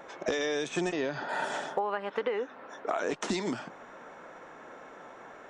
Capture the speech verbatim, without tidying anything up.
Eh, tjugonio. Och vad heter du? Kim.